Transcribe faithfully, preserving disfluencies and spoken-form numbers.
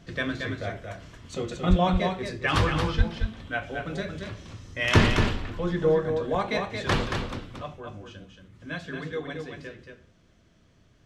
to demonstrate that. that. So to so unlock to it, it's a downward motion, motion that, that opens, opens it, it, and close your door, and to lock it, it's just an upward motion. And that's your window Wednesday tip.